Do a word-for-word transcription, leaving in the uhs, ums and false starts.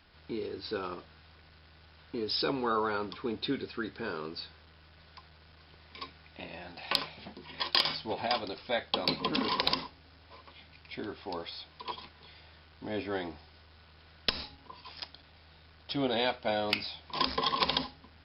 is uh, is somewhere around between two to three pounds, and this will have an effect on the trigger, trigger force, measuring two and a half pounds